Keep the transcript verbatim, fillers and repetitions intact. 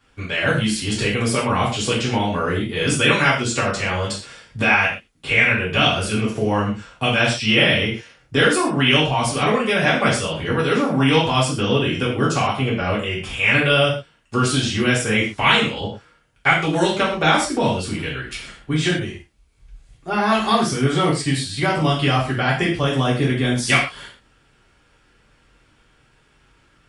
there. He's he's taking the summer off, just like Jamal Murray is. They don't have the star talent that Canada does in the form of S G A. There's a real possibility. I don't want to get ahead of myself here, but there's a real possibility that we're talking about a Canada versus U S A final at the World Cup of Basketball this weekend, Reach. We should be. Uh, honestly, there's no excuses. You got the monkey off your back. They played like it against... Yep.